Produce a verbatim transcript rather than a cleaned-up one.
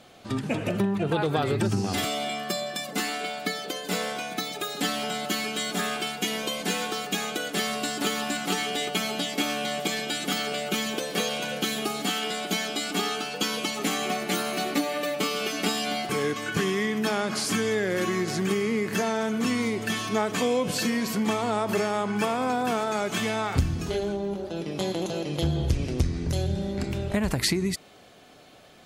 Не буду важитись. Πρέπει να ξέρεις μηχανή, να κόψεις μαύρα μάτια. Ένα ταξίδι